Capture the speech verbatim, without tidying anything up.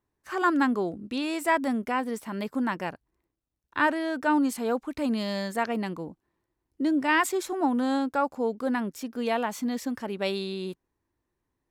खालामनांगौ बे जादों गाज्रि सान्नायखौ नागार आरो गावनि सायाव फोथायनो जागायनांगौ। नों गासै समावनो गावखौ गोनांथि गैयालासेनो सोंखारिबाय।